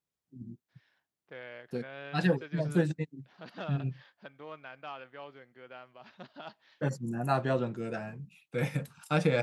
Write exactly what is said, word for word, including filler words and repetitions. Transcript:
嗯，对，可对，而且能我现在最这就是近嗯，很多南大的标准歌单吧。确实南大标准歌单，对，而且